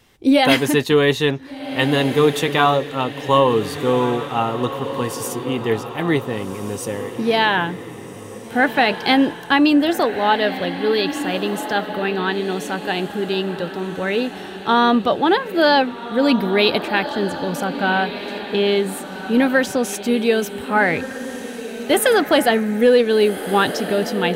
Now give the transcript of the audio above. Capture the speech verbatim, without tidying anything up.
yeah. type of situation. And then go check out uh, clothes. Go uh, look for places to eat. There's everything in this area. Yeah. Perfect. And I mean, there's a lot of like really exciting stuff going on in Osaka, including Dotonbori. Um, but one of the really great attractions of Osaka is Universal Studios Park. This is a place I really, really want to go to myself.